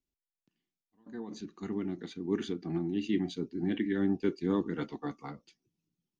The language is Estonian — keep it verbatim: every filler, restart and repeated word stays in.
Varakevadised kõrvenõgese võrsed on esimesed energiaandjad ja veretugevdajad.